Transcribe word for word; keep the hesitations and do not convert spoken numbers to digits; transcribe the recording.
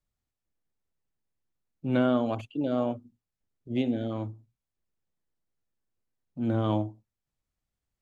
Não, acho que não. Vi não. Não.